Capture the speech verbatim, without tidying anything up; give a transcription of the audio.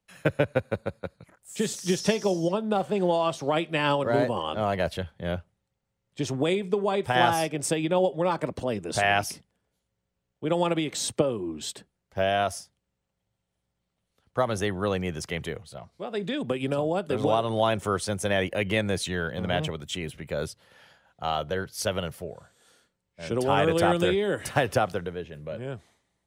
just just take a one nothing loss right now and right. move on. Oh, I got you. Yeah. Just wave the white Pass. flag and say, you know what, we're not going to play this Pass. week. We don't want to be exposed. Pass. Problem is they really need this game too. So well, they do, but you know what? There's a lot on the line for Cincinnati again this year in the mm-hmm. matchup with the Chiefs because uh, they're seven and four. Should have won earlier in the year. Tied atop their division, but yeah.